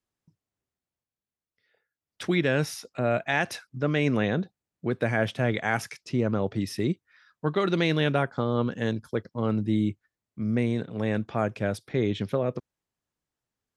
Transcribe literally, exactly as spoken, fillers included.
tweet us uh, at the mainland with the hashtag ask T M L P C, or go to the mainland dot com and click on the Mainland podcast page and fill out the